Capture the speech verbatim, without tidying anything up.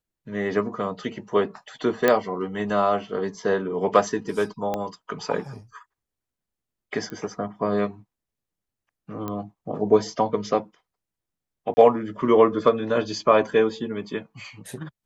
Mais j'avoue qu'un truc qui pourrait tout te faire, genre le ménage, la vaisselle, repasser tes vêtements, un truc comme ça et tout. Ouais. Qu'est-ce que ça serait incroyable. Non, non, un robot assistant comme ça. En parlant du coup, le rôle de femme de ménage disparaîtrait aussi, le métier.